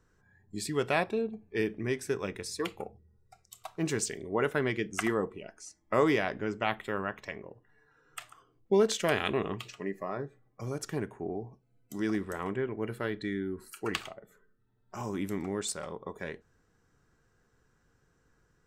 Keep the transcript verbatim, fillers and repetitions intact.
You see what that did? It makes it like a circle. Interesting. What if I make it zero P X? Oh yeah, it goes back to a rectangle. Well, let's try, I don't know, twenty-five. Oh, that's kind of cool. Really rounded. What if I do forty-five? Oh, even more so. Okay.